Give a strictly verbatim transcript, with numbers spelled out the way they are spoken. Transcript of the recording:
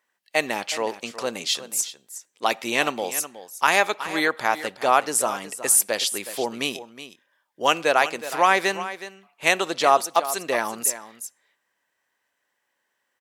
and natural, and natural inclinations. inclinations. Like the animals, like the animals I have a career, have a path, career that path God designed, designed especially, especially for me. For me. One that One I can, that thrive, I can in, thrive in, handle the job's, handle the job's ups and downs, ups and downs